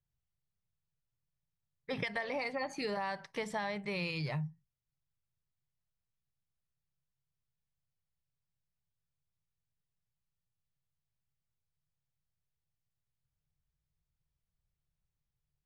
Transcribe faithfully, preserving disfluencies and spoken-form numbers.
¿Y qué tal es esa ciudad? ¿Qué sabes de ella?